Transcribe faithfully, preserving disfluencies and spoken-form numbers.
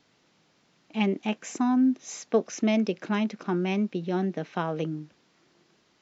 an Exxon spokesman declined to comment beyond the filing